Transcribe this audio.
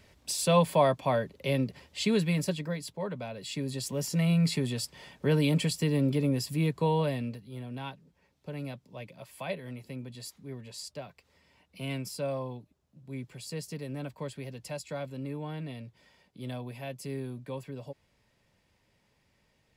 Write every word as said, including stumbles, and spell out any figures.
so far apart, and she was being such a great sport about it. She was just listening. She was just really interested in getting this vehicle, and, you know, not putting up like a fight or anything, but just, we were just stuck. And so we persisted. And then of course we had to test drive the new one, and, you know, we had to go through the whole